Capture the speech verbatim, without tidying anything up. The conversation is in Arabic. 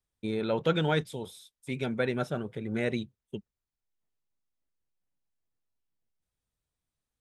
لو طاجن وايت صوص في جمبري مثلا وكاليماري.